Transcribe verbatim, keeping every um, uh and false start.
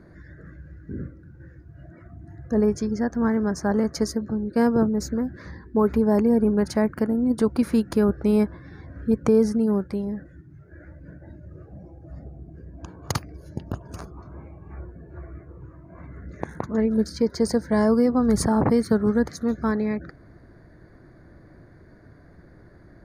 कलेजी के साथ हमारे मसाले अच्छे से भुन गए। अब हम इसमें मोटी वाली हरी मिर्च ऐड करेंगे, जो कि फीकी होती हैं, ये तेज़ नहीं होती हैं। हरी मिर्ची अच्छे से फ्राई हो गई। अब हम हिसाब से ज़रूरत इसमें पानी ऐड